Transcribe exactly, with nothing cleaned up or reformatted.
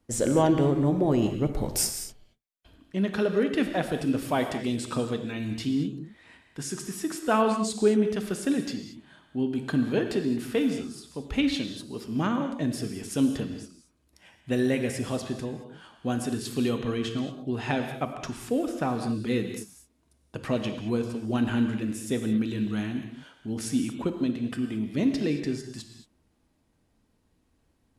as Lwando Nomoi reports. In a collaborative effort in the fight against COVID nineteen, the sixty-six thousand square meter facility will be converted in phases for patients with mild and severe symptoms. The Legacy Hospital, once it is fully operational, will have up to four thousand beds. The project, worth one hundred seven million rand, will see equipment including ventilators